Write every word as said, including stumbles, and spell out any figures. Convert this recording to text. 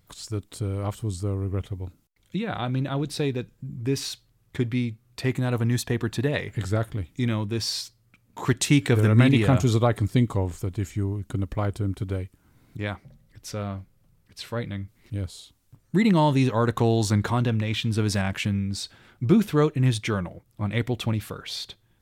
that uh, afterwards they're regrettable. Yeah, I mean, I would say that this could be taken out of a newspaper today. Exactly. You know, this critique of there the media. There are many countries that I can think of that if you can apply to them today. Yeah, it's uh, it's frightening. Yes. Reading all these articles and condemnations of his actions, Booth wrote in his journal on April twenty-first,